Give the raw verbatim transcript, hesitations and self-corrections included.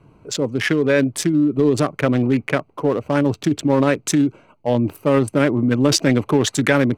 of the show then to those upcoming League Cup quarterfinals, two tomorrow night, two on Thursday night. We've been listening, of course, to Gary McKenzie